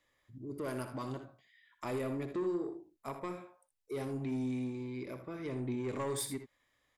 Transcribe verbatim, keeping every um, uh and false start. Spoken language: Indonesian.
Itu enak banget. Ayamnya tuh apa? Yang di apa? Yang di roast gitu.